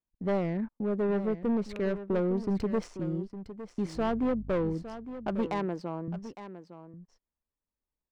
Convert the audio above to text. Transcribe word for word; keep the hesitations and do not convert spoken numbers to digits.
There, where the river Themiscira flows into the sea, he saw the abodes of the Amazons.